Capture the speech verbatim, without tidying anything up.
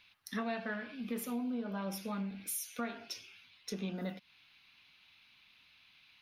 However, this only allows one "sprite" to be manipulated.